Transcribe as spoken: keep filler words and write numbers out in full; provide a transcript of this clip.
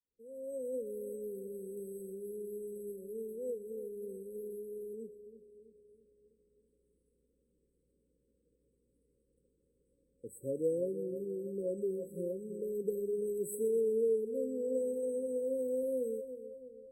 أشهد أن محمدا رسول الله